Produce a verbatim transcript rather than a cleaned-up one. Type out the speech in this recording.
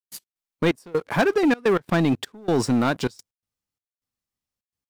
Wait, so how did they know they were finding tools and not just